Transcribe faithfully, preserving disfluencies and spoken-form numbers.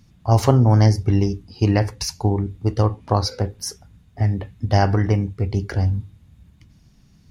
Often known as Billy, he left school without prospects and dabbled in petty crime.